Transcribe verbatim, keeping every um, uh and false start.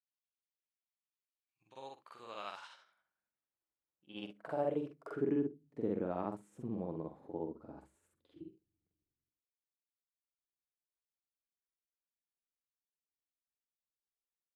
僕は怒り狂ってるアスモの方が好き。